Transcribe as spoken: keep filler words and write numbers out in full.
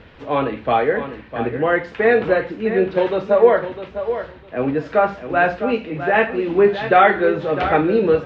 on a fire, on a fire. And the Gemara expands that to even told us ha'or. And we discussed last week exactly which dargas of chamimas